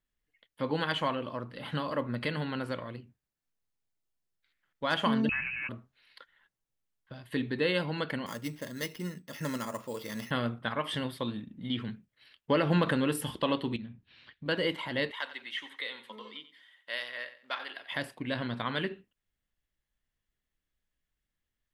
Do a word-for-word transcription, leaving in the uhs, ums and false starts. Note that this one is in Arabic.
فجم عاشوا على الارض، احنا اقرب مكان هم نزلوا عليه وعاشوا مم. عندنا على الارض. ففي البدايه هم كانوا قاعدين في اماكن احنا ما نعرفهاش، يعني احنا ما بنعرفش نوصل ليهم، ولا هم كانوا لسه اختلطوا بينا. بدات حالات حد بيشوف كائن فضائي. آه بعد الابحاث كلها ما اتعملت،